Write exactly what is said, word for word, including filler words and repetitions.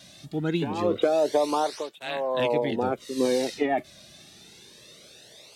pomeriggio. Ciao, ciao, ciao Marco, ciao eh, Massimo e, e a